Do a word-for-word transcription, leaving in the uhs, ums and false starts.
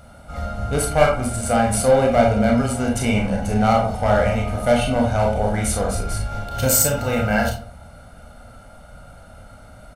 This park was designed solely by the members of the team and did not require any professional help or resources. Just simply imagine